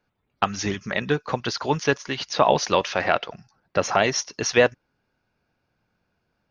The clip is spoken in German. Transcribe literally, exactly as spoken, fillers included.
Am Silbenende kommt es grundsätzlich zur Auslautverhärtung, das heißt, es werden